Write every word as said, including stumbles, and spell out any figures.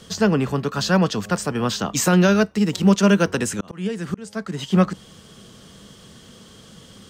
最後にほんと柏餅をふたつ食べました。胃酸が上がってきて気持ち悪かったですが、とりあえずフルスタックで引きまくって